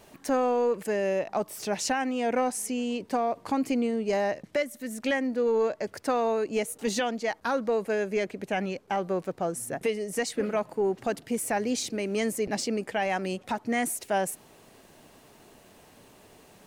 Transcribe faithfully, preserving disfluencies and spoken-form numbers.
To odstraszanie Rosji to kontynuuje bez względu, kto jest w rządzie albo w Wielkiej Brytanii, albo w Polsce. W zeszłym roku podpisaliśmy między naszymi krajami partnerstwa